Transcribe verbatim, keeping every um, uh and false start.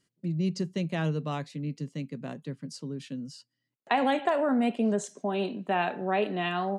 you need to think out of the box. You need to think about different solutions. I like that we're making this point that right now